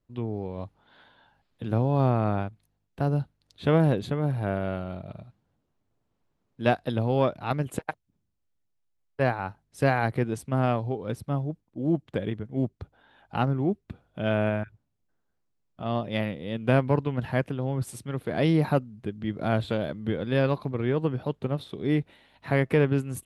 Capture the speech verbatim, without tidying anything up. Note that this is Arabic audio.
برضو اللي هو بتاع ده، شبه شبه لا، اللي هو عامل ساعة ساعة ساعة كده، اسمها هو اسمها هوب ووب تقريبا، ووب. عامل ووب. اه. اه يعني ده برضو من الحاجات اللي هم بيستثمروا في اي حد بيبقى شا... بيبقى ليه علاقة بالرياضة، بيحط نفسه ايه، حاجة كده بيزنس